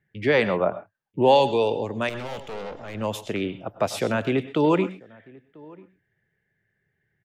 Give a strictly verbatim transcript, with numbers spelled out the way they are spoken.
di Genova, luogo ormai noto ai nostri appassionati lettori,